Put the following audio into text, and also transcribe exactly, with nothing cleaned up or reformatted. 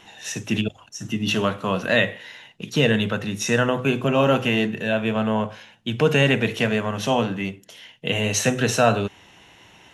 Se ti, ricordi- se ti dice qualcosa. Eh, e chi erano i patrizi? Erano quei, coloro che eh, avevano il potere perché avevano soldi. È sempre stato